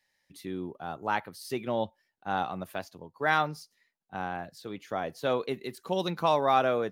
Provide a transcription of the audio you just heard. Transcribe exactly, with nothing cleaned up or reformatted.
to uh, lack of signal uh, on the festival grounds. Uh, so we tried. So it, it's cold in Colorado. It's